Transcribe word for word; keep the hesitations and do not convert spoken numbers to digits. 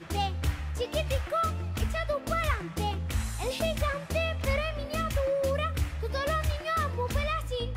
Chiquitico, echado pa'lante, el gigante pero en miniatura, todos los niños vamos por la cintura.